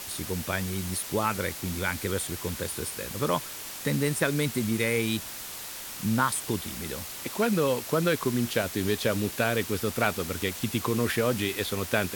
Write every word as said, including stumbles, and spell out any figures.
i compagni di squadra e quindi anche verso il contesto esterno, però tendenzialmente direi nasco timido. E quando, quando hai cominciato invece a mutare questo tratto, perché chi ti conosce oggi, e sono tante